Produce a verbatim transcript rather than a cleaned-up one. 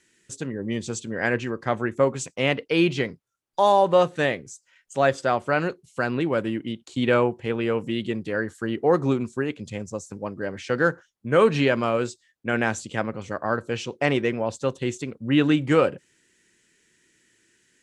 system, your immune system, your energy, recovery, focus, and aging. All the things. It's lifestyle friend- friendly, whether you eat keto, paleo, vegan, dairy-free, or gluten-free. It contains less than one gram of sugar, no G M Os, no nasty chemicals or artificial anything, while still tasting really good.